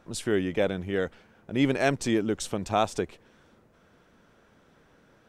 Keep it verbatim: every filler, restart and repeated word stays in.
Atmosphere you get in here, and even empty it looks fantastic.